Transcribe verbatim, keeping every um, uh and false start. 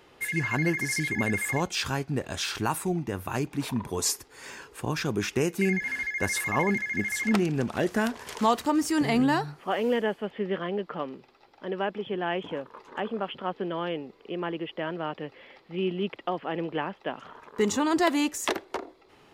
Hier handelt es sich um eine fortschreitende Erschlaffung der weiblichen Brust. Forscher bestätigen, dass Frauen mit zunehmendem Alter... Mordkommission Engler? Frau Engler, da ist was für Sie reingekommen. Eine weibliche Leiche. Eichenbachstraße neun, ehemalige Sternwarte. Sie liegt auf einem Glasdach. Bin schon unterwegs.